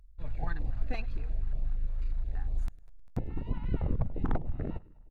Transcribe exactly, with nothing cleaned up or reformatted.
ornament. Thank you.